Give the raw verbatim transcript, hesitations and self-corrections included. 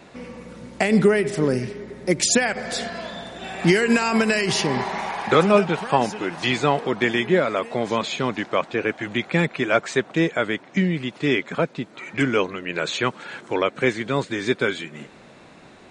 and gratefully accept your nomination. Donald Trump disant aux délégués à la convention du Parti républicain qu'il acceptait avec humilité et gratitude leur nomination pour la présidence des États-Unis.